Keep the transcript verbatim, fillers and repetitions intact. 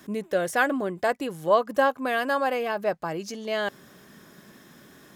नितळसाण म्हणटा ती वखदाक मेळना मरे ह्या वेपारी जिल्ल्यांत.